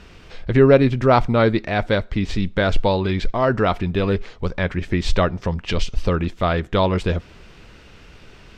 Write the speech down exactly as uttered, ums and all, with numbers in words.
If you're ready to draft now, the F F P C Best Ball Leagues are drafting daily with entry fees starting from just thirty-five dollars. They have